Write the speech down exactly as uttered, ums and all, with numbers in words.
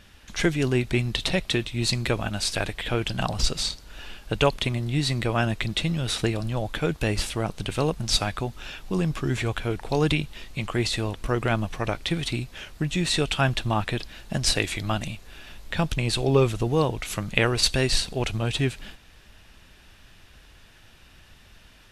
trivially being detected using Goanna static code analysis. Adopting and using Goanna continuously on your codebase throughout the development cycle will improve your code quality, increase your programmer productivity, reduce your time to market, and save you money. Companies all over the world, from aerospace, automotive,